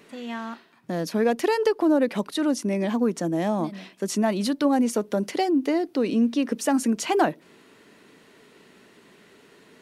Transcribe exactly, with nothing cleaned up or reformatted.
안녕하세요. 네, 저희가 트렌드 코너를 격주로 진행을 하고 있잖아요. 네네. 그래서 지난 이 주 동안 있었던 트렌드 또 인기 급상승 채널